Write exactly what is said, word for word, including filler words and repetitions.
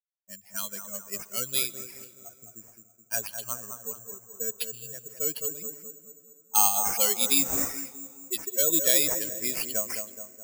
and how they go. It's only, I think it's, as the time of recording, there's thirteen episodes released. Uh, so it is, it's early days and it is just